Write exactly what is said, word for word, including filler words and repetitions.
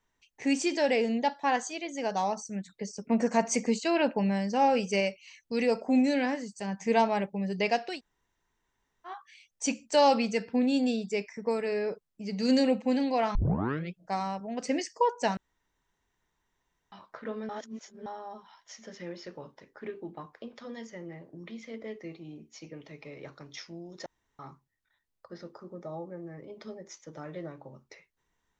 그 시절에 응답하라 시리즈가 나왔으면 좋겠어. 그럼 그 같이 그 쇼를 보면서 이제 우리가 공유를 할 수 있잖아. 드라마를 보면서 내가 또 직접 이제 본인이 이제 그거를 이제 눈으로 보는 거랑 그러니까 뭔가 재밌을 것 같지 않아? 아, 그러면 아, 진짜, 진짜 재밌을 것 같아. 그리고 막 인터넷에는 우리 세대들이 지금 되게 약간 주잖아. 그래서 그거 나오면은 인터넷 진짜 난리 날 것 같아.